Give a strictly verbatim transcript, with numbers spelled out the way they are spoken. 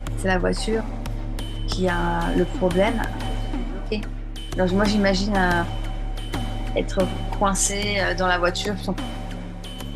c'est la voiture qui a le problème. Donc moi j'imagine euh, être coincé dans la voiture sans